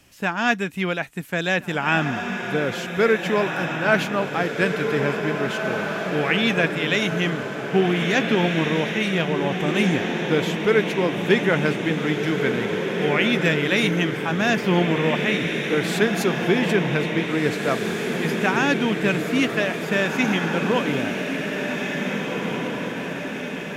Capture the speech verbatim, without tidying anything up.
السعادة والاحتفالات العامة. Their spiritual and national identity has been restored. أعيدت إليهم هويتهم الروحية والوطنية. Their spiritual vigor has been rejuvenated. أعيد إليهم حماسهم الروحي. Their sense of vision has been reestablished. استعادوا ترسيخ إحساسهم بالرؤية.